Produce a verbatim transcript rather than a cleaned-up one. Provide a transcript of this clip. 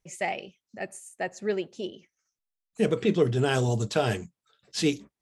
say. That's, that's really key. Yeah, but people are in denial all the time. See,